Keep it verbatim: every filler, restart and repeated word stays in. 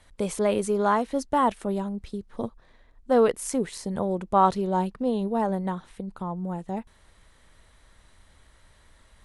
This lazy life is bad for young people, though it suits an old body like me well enough in calm weather.